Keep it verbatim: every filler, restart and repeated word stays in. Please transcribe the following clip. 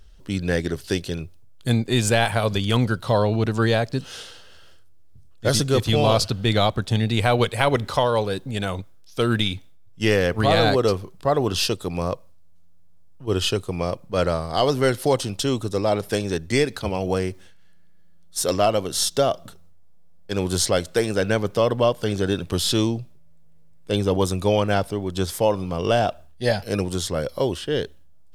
be negative thinking. And is that how the younger Carl would have reacted? That's if, a good if point. If you lost a big opportunity, how would how would Carl at, you know, thirty Yeah, probably would have probably would have shook him up. Would have shook him up. But uh, I was very fortunate too, because a lot of things that did come my way, so a lot of it stuck. And it was just like things I never thought about, things I didn't pursue, things I wasn't going after would just fall in my lap. Yeah. And it was just like, oh shit.